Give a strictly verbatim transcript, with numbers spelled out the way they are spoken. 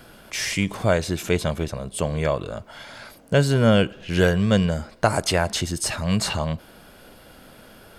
区块是非常非常的重要的、啊。但是呢，人们呢，大家其实常常